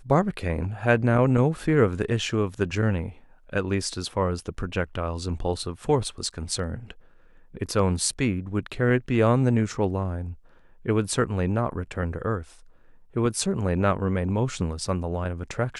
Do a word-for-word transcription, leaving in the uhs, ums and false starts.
Barbicane had now no fear of the issue of the journey, at least as far as the projectile's impulsive force was concerned. Its own speed would carry it beyond the neutral line. It would certainly not return to Earth. It would certainly not remain motionless on the line of attraction.